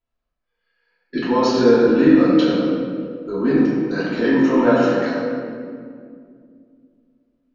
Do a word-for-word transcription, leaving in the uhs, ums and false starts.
It was the Levanter, the wind that came from Africa.